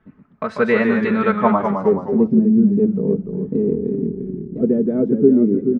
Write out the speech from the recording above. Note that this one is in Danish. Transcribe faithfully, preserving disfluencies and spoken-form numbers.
Og så det andet, det er noget, der kommer fra. Det kan man nyde til efteråret. Og der er selvfølgelig